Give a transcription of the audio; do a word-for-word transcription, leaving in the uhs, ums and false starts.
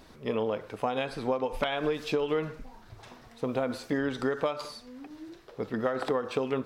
You know, like to finances. What about family, children? Sometimes fears grip us with regards to our children.